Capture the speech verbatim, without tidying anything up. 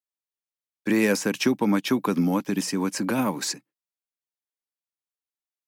Priėjęs arčiau pamačiau, kad moteris jau atsigavusi.